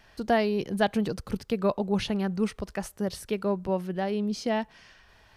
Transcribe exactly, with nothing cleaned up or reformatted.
Tutaj zacząć od krótkiego ogłoszenia dusz podcasterskiego, bo wydaje mi się,